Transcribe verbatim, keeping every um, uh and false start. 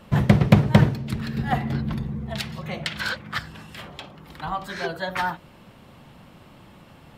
OK， 然后这个再放。